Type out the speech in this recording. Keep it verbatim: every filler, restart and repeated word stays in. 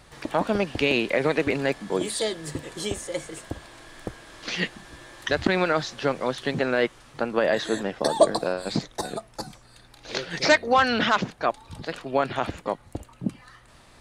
How come I'm gay? I don't even like boys. You said, you said. That's why when I was drunk, I was drinking like Tanduay ice with my father. That's like, it's like one half cup. It's like one half cup.